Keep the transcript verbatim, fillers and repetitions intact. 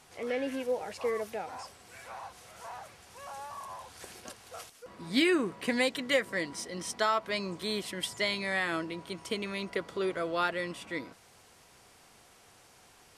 and many people are scared of dogs. You can make a difference in stopping geese from staying around and continuing to pollute our water and streams.